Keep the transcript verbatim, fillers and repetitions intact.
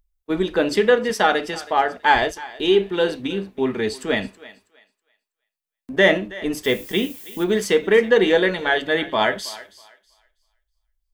We will consider this R H S part as a plus b whole raised to n. Then in step three, we will separate the real and imaginary parts